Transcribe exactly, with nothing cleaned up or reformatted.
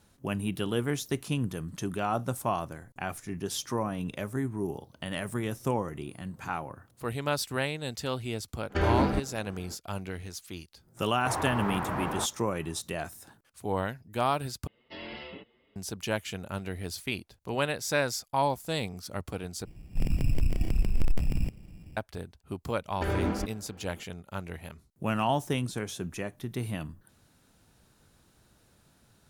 when he delivers the kingdom to God the Father after destroying every rule and every authority and power. For he must reign until he has put all his enemies under his feet. The last enemy to be destroyed is death. For God has put in subjection under his feet. But when it says all things are put in subjection, who put all things in subjection under him. When all things are subjected to him,